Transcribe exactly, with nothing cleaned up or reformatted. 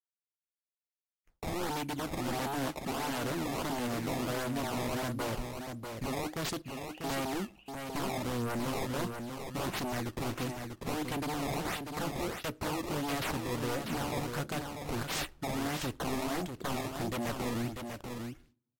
Kakak